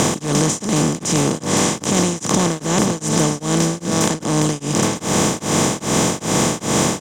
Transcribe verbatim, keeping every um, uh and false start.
You're listening to Kenny's Corner. That was the one and only